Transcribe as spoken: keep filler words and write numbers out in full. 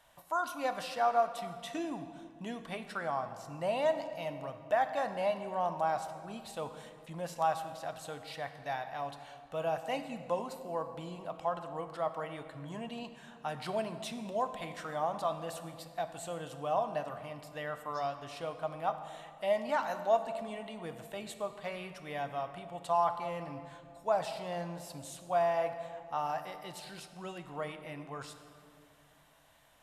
First, we have a shout out to two new Patreons, Nan and Rebecca. Nan, you were on last week, so if you missed last week's episode, check that out. But uh, thank you both for being a part of the Rope Drop Radio community, uh, joining two more Patreons on this week's episode as well. Another hint there for uh, the show coming up. And yeah, I love the community. We have a Facebook page. We have uh, people talking and questions, some swag. Uh, it, it's just really great, and we're